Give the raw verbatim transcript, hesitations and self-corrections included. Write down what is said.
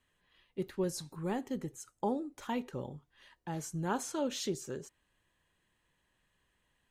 It was granted its own title as Nassau Schizus.